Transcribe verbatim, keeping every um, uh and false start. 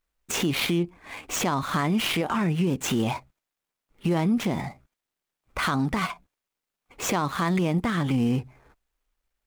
启诗，小寒十二月节。元稹，唐代。小寒连大吕，